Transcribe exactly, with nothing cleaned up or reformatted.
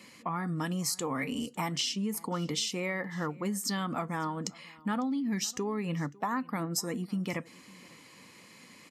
our money story, and she is going to share her wisdom around not only her story and her background so that you can get a